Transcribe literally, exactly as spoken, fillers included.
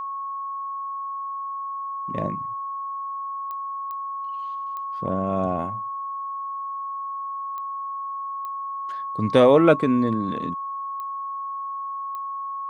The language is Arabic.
يعني. ف كنت هقول لك ان ال...